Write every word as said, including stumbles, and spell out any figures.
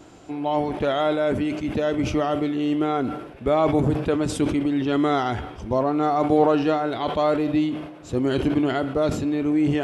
الله تعالى في كتاب شعب الإيمان باب في التمسك بالجماعة. أخبرنا أبو رجاء العطاردي سمعت ابن عباس يرويه